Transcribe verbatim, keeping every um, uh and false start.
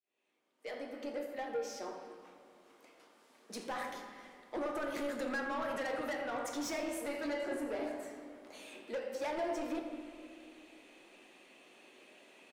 Faire des bouquets de fleurs des champs, du parc. On entend les rires de maman et de la gouvernante qui jaillissent des fenêtres ouvertes. Le piano du vieux.